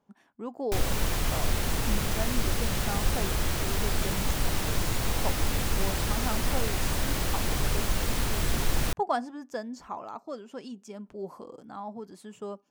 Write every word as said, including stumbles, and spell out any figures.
如果呃你跟你的电商会有一些争执的时候，我常常会思考的一个事情，不管是不是争吵啦，或者说意见不合，然后或者是说